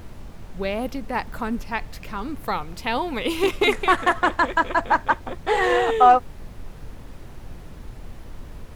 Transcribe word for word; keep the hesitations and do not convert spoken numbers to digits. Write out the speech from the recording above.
Where did that contact come from? Tell me. oh.